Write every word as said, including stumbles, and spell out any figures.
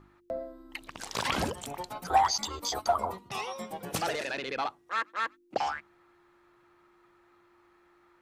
Class teacher tunnel.